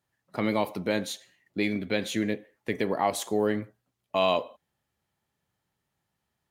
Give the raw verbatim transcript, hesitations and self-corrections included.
coming off the bench, leading the bench unit. I think they were outscoring uh,